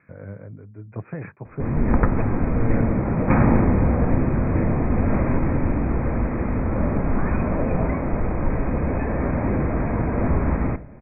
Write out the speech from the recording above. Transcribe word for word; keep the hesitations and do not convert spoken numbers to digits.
Uh, dat vergt toch veel meer.